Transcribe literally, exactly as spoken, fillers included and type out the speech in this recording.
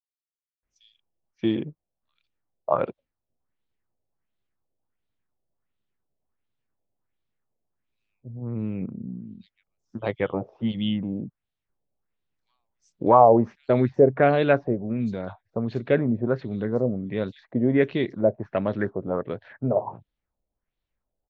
Sí, a ver. mm, la guerra civil. Wow, está muy cerca de la segunda. Está muy cerca del inicio de la Segunda Guerra Mundial. Es que yo diría que la que está más lejos, la verdad. No.